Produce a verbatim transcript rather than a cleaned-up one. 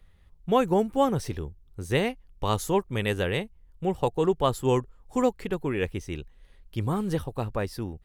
মই গম পোৱা নাছিলো যে পাছৱৰ্ড মেনেজাৰে মোৰ সকলো পাছৱৰ্ড সুৰক্ষিত কৰি ৰাখিছিল। কিমান যে সকাহ পাইছোঁ।